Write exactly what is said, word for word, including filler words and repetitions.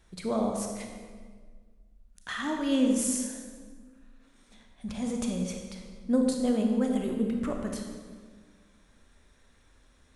to ask, how is, and hesitated, not knowing whether it would be proper to.